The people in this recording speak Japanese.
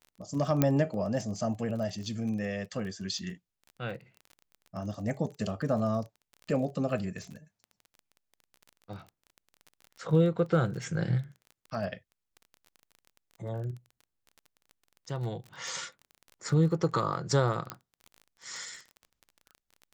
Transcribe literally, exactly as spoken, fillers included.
まあ、その反面猫はね、その散歩いらないし、自分でトイレするし、はい。あ、なんか猫って楽だなって思ったのが理由ですね。あ、そういうことなんですね。はい。うん、じゃあもう、そういうことか。じゃあ、